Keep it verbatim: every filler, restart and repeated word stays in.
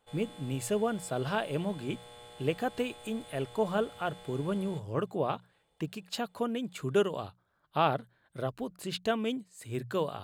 ᱢᱤᱫ ᱱᱤᱥᱟᱹᱣᱟᱱ ᱥᱟᱞᱦᱟ ᱮᱢᱚᱜᱤᱡ ᱞᱮᱠᱟᱛᱮ, ᱤᱧ ᱮᱞᱠᱳᱦᱚᱞ ᱟᱨ ᱯᱟᱹᱣᱨᱟᱹ ᱧᱩ ᱦᱚᱲ ᱠᱚᱣᱟᱜ ᱛᱤᱠᱤᱪᱪᱷᱟ ᱠᱷᱚᱱ ᱤᱧ ᱪᱷᱩᱰᱟᱹᱨᱚᱜᱼᱟ ᱟᱨ ᱨᱟᱹᱯᱩᱫ ᱥᱤᱥᱴᱮᱢ ᱤᱧ ᱦᱤᱨᱠᱷᱟᱹᱣᱟᱜᱼᱟ ᱾